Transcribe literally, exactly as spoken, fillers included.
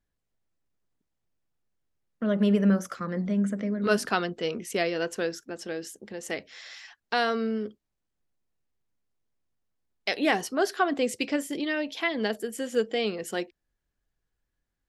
Or like maybe the most common things that they would most want. common things. Yeah, yeah, that's what I was that's what I was gonna say. Um yes, most common things, because you know, again, that's this is the thing. It's like